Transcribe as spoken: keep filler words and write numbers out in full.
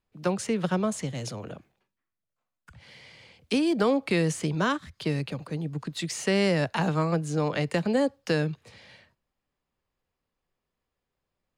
Donc, c'est vraiment ces raisons-là. Et donc, euh, ces marques euh, qui ont connu beaucoup de succès euh, avant, disons, Internet, euh,